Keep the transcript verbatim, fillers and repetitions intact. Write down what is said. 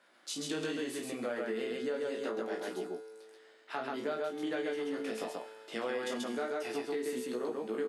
진저저 예수님과에 대해 이야기했다고 밝히고 한미가 긴밀하게 협력해서 대화의 전개가 계속될 수 있도록 노력